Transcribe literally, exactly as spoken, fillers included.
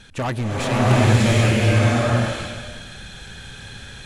Jogging machine.